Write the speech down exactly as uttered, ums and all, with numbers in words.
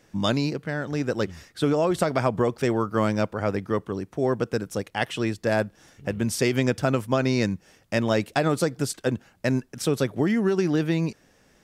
money, apparently, that like, so he'll always talk about how broke they were growing up or how they grew up really poor, but that it's like actually his dad had been saving a ton of money and and like I don't know, it's like this and and so it's like, were you really living